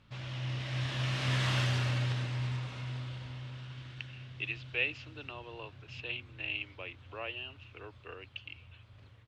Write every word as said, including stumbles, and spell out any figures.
It is based on the novel of the same name by Bryan Fairbergh.